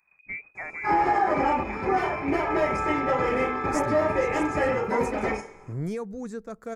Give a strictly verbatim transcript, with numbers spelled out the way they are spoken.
Не будет, оказывается.